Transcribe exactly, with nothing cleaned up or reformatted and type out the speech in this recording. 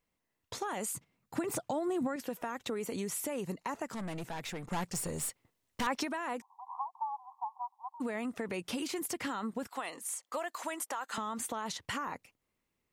Plus, Quince only works with factories that use safe and ethical manufacturing practices. Pack your bags wearing for vacations to come with Quince. Go to quince.com slash pack